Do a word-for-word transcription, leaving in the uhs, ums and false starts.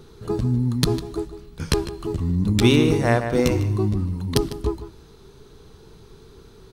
Be happy.